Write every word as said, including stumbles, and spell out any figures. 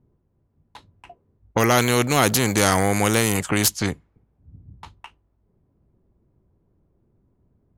Ọ̀la ni ọdún àjíǹde àwọn ọmọlẹ́yìn Kristi.